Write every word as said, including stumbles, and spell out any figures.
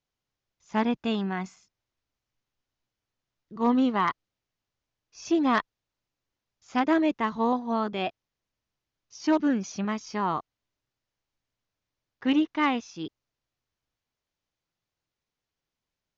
されています。ゴミは、市が定めた方法で処分しましょう。繰り返し